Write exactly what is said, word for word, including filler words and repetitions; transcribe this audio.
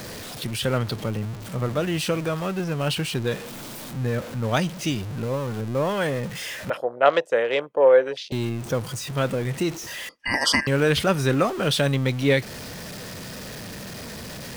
כאילו של המטופלים. אבל בא לי לשאול גם עוד איזה משהו שזה נורא איטי, לא, זה לא, אנחנו אמנם מציירים פה איזושהי, טוב, חשיפה הדרגתית, אני עולה לשלב, זה לא אומר שאני מגיע